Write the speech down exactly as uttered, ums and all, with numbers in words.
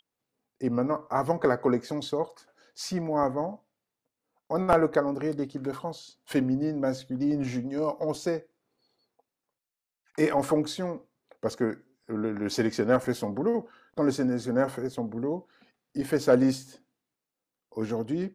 Et maintenant, avant que la collection sorte, six mois avant, on a le calendrier de l'équipe de France. Féminine, masculine, junior, on sait. Et en fonction, parce que le, le sélectionneur fait son boulot, quand le sélectionneur fait son boulot, il fait sa liste. Aujourd'hui,